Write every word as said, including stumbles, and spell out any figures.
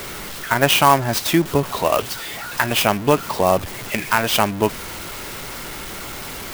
Addisham has two book clubs, Addisham Book Club and Addisham Book